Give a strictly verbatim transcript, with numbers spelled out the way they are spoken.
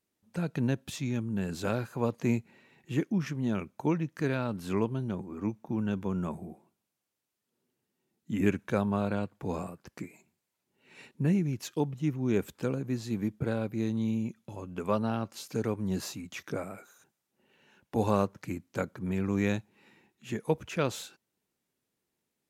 tak nepříjemné záchvaty, že už měl kolikrát zlomenou ruku nebo nohu. Jirka má rád pohádky. Nejvíc obdivuje v televizi vyprávění o dvanáctero měsíčkách. Pohádky tak miluje, že občas